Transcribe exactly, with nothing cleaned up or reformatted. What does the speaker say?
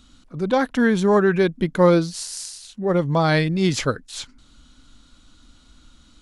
The doctor has ordered it because one of my knees hurts.